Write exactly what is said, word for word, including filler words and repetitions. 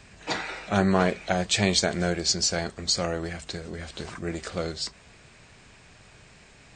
I might uh, change that notice and say, I'm sorry, we have to we have to really close.